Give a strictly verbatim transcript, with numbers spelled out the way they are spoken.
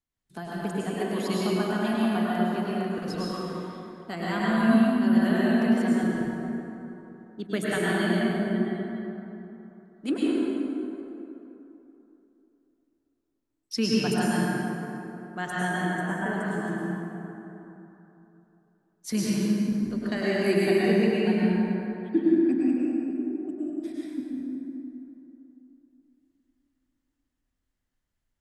Está investigando el proceso panameño para la búsqueda del impresor. La verdad, muy, la verdad, muy interesante. Y pues también... Dime. Sí, bastante. Bastante, bastante, bastante. Sí, toca dedicarte.